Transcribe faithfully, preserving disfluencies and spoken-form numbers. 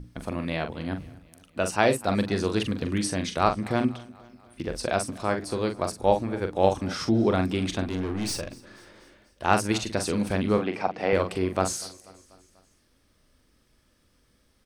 einfach nur näher bringe. Das heißt, damit ihr so richtig mit dem Resellen starten könnt, wieder zur ersten Frage zurück, was brauchen wir? Wir brauchen einen Schuh oder einen Gegenstand, den wir resellen. Da ist wichtig, dass ihr ungefähr einen Überblick habt, hey, okay, was